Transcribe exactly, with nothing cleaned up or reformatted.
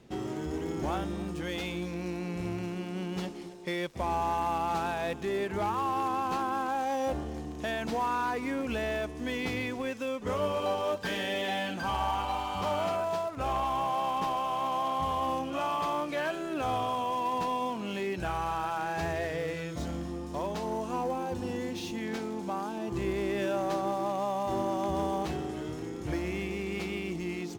Wondering if I did right and why you left me with a broken heart. Oh, long, long and lonely nights. Oh, how I miss you, my dear. Please